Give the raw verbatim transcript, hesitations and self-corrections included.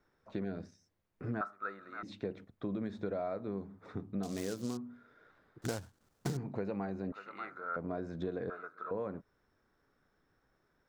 Tinha minhas, minhas playlists, que é tipo tudo misturado na mesma. É. Coisa mais antiga, mais de ele- eletrônico.